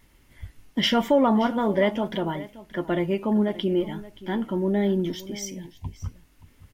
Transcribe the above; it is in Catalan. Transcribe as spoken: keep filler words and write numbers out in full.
Això fou la mort del dret al treball, que aparegué com una quimera, tant com una injustícia.